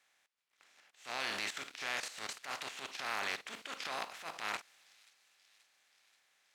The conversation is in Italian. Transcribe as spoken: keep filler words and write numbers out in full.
Soldi, successo, stato sociale, tutto ciò fa parte